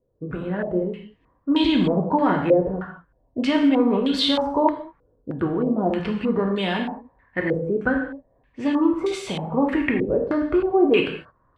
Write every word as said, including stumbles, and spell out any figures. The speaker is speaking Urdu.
میرا دل میرے منہ کو آ گیا تھا جب میں نے اس شخص کو دو عمارتوں کے درمیان رسی پر زمین سے سینکڑوں فٹ اوپر چلتے ہوئے دیکھا۔